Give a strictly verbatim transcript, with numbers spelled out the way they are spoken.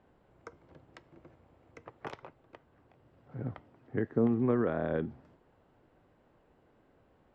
Well, here comes my ride.